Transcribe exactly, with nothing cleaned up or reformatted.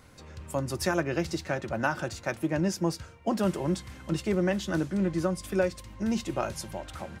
Von sozialer Gerechtigkeit über Nachhaltigkeit, Veganismus und, und, und. Und ich gebe Menschen eine Bühne, die sonst vielleicht nicht überall zu Wort kommen.